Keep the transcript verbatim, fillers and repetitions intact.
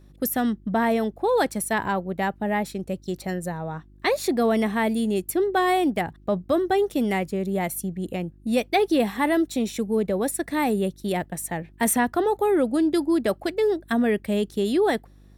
kusan bayan kowace sa'a guda farashin take canzawa. An shiga wani hali ne tun bayan da Babban Bankin Najeriya C B N ya ɗage haramcin shigo da wasu kayayyaki a ƙasar, a sakamakon rugundugu da kuɗin Amurka yake yi wa